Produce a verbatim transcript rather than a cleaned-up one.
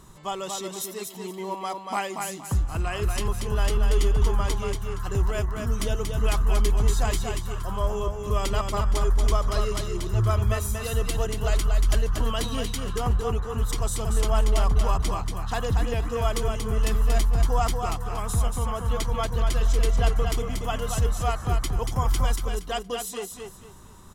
bá lọ ṣe mistake ni mi wọ́n máa pa ìdí àlàyé tí mo fi ń láyé lóye kó máa yé àdè rẹ blue yellow blue àpò mi kì í ṣàyè ọmọ òkú alápapọ̀ ikú bàbáyé yé we never mess anybody like alẹ́kùn máa yé don go to kónú tí kò sọ mi wá ní àkó àpà ṣáde bílẹ̀ tó wà lórí mi lè fẹ́ kó àgbà wọn sọ fún ọmọdé kó máa jẹ́ tẹ́ ṣe lè dàgbò pé bíbá ló ṣe bá ó confess kò lè dàgbò ṣe.